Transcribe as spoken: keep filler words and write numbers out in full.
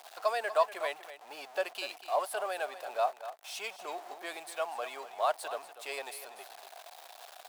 రకమైన డాక్యుమెంట్ మీ ఇద్దరికి అవసరమైన విధంగా షీట్ను ఉపయోగించడం మరియు మార్చడం చేయనిస్తుంది.